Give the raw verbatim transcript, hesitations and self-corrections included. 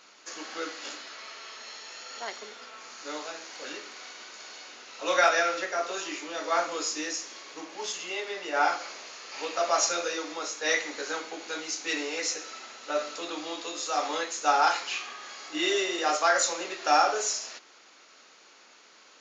Vai, como... Não, vai, pode ir. Alô galera, no dia quatorze de junho aguardo vocês no curso de M M A. Vou estar passando aí algumas técnicas, né, um pouco da minha experiência para todo mundo, todos os amantes da arte. E as vagas são limitadas.